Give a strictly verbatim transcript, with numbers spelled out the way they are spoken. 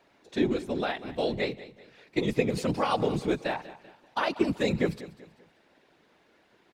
Two was the Latin Vulgate. Can you think of some problems with that? I can think of